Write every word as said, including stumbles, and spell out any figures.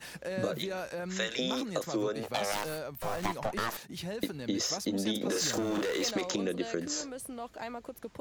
Äh, wir ähm, machen jetzt mal wirklich was. Äh, vor allen Dingen auch ich. Ich helfe nämlich. Was muss jetzt passieren? Genau, unsere Kühe müssen noch einmal kurz geputzt